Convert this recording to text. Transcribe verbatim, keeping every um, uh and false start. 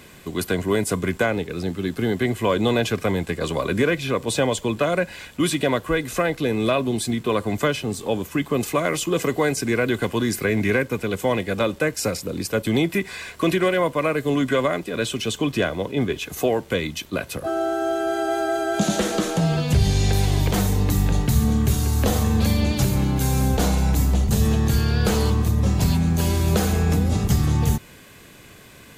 Questa influenza britannica, ad esempio, dei primi Pink Floyd non è certamente casuale. Direi che ce la possiamo ascoltare. Lui si chiama Craig Franklin, l'album si intitola Confessions of a Frequent Flyer, sulle frequenze di Radio Capodistra in diretta telefonica dal Texas, dagli Stati Uniti. Continueremo a parlare con lui più avanti, adesso ci ascoltiamo invece Four Page Letter.